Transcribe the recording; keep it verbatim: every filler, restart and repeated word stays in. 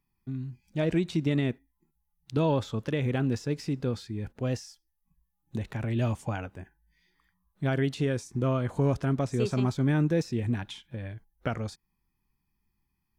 Guy Ritchie tiene dos o tres grandes éxitos y después descarrilado fuerte. Guy Ritchie es dos Juegos, Trampas y sí, Dos sí. Armas Humeantes y Snatch, eh, Perros.